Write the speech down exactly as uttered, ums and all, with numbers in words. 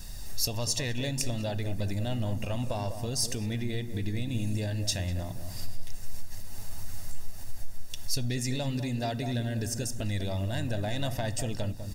So first headlines la the article pathina, now Trump offers to mediate between India and China. So basically வந்து இந்த article என்ன discuss பண்ணிருக்காங்கன்னா இந்த line of actual